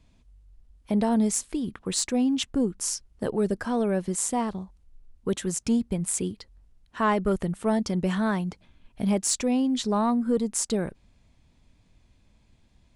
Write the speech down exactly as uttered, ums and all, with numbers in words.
And on his feet were strange boots that were the color of his saddle, which was deep in seat, high both in front and behind, and had strange long hooded stirrups.